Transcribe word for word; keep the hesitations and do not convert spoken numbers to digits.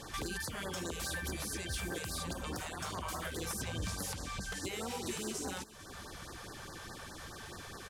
determination through situation, no matter how hard it seems. There will be some